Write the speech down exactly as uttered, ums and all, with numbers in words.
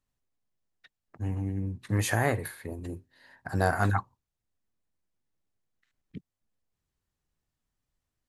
مم، مش عارف يعني. انا انا